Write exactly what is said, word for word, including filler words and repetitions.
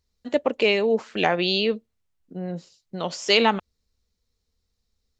porque, uff, la vi, mm, no sé, la